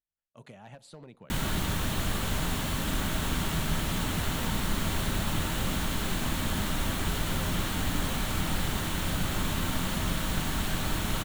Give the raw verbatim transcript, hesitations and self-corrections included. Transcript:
Okay, I have so many questions.